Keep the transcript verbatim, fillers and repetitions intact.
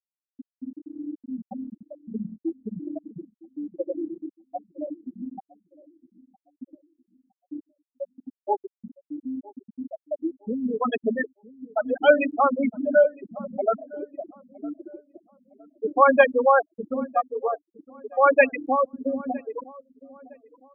The only time we can find out your wife, to find out your wife, to find out your partner, to find out your partner, to find out your